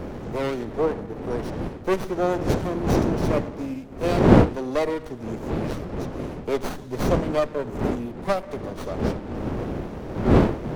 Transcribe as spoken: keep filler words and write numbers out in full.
very important because, first of all, this comes to us at the end of the letter to the Ephesians. It's the summing up of the practical section.